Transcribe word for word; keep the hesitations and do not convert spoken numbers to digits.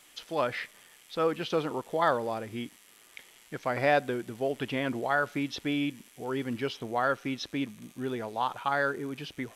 it's flush, so it just doesn't require a lot of heat. If I had the, the voltage and wire feed speed, or even just the wire feed speed really a lot higher, it would just be